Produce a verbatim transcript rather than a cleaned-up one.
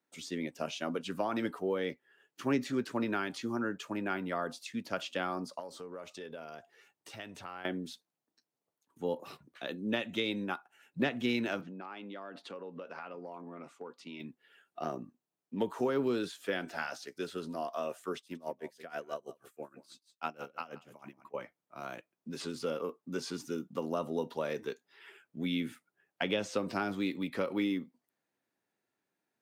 receiving a touchdown. But Giovanni McCoy, twenty-two of twenty-nine, two hundred twenty-nine yards, two touchdowns, also rushed it uh, ten times. Well, net gain, net gain of nine yards total, but had a long run of fourteen. Um, McCoy was fantastic. This was not a first-team All-Big Sky level performance out of out of Giovanni McCoy. Uh, this is a this is the the level of play that we've. I guess sometimes we we cut we.